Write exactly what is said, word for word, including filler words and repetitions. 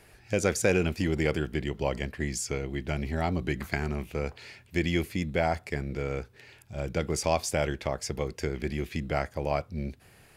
As I've said in a few of the other video blog entries uh, we've done here, I'm a big fan of uh, video feedback, and uh, uh, Douglas Hofstadter talks about uh, video feedback a lot. And